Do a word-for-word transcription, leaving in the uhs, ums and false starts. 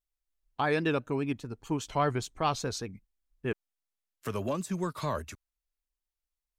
I ended up going into the post-harvest processing. For the ones who work hard to